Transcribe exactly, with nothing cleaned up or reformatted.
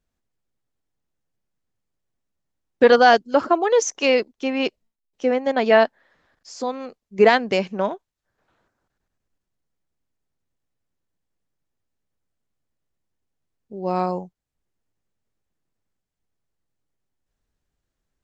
¿Verdad? Los jamones que, que, vi- que venden allá son grandes, ¿no? Wow.